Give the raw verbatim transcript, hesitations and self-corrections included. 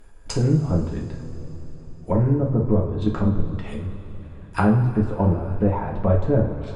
Soon hunted, one of the brothers accompanied him, and this honour they had by turns.